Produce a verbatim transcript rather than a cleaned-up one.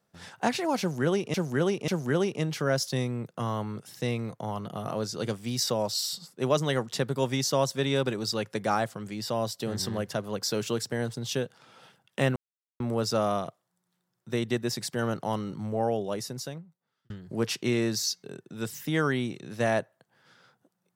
I actually watched a really, a really, a really interesting um thing on. Uh, it was like a Vsauce. It wasn't like a typical Vsauce video, but it was like the guy from Vsauce doing mm-hmm. some like type of like social experiments and shit. And was uh, they did this experiment on moral licensing, mm. which is the theory that